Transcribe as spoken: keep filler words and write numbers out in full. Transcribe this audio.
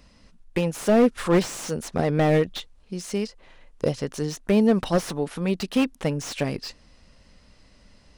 been so pressed since my marriage, he said, that it has been impossible for me to keep things straight.